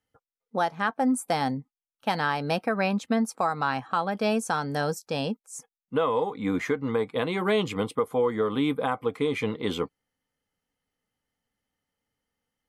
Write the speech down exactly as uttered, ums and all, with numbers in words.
What happens then? Can I make arrangements for my holidays on those dates? No, you shouldn't make any arrangements before your leave application is approved.